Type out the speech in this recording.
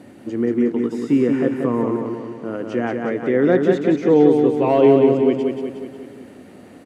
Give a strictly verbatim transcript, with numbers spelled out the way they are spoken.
You may be able to see a headphone uh, jack right there. That just controls the volume with which